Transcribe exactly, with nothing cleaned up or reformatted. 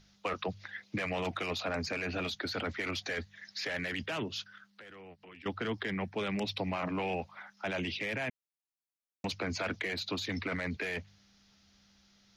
puerto, de modo que los aranceles a los que se refiere usted sean evitados. Pero yo creo que no podemos tomarlo a la ligera. Podemos pensar que esto simplemente